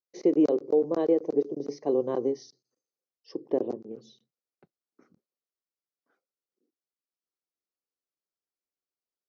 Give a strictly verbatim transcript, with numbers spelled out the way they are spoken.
accedir al nou mare a través d'unes escalonades subterrànies.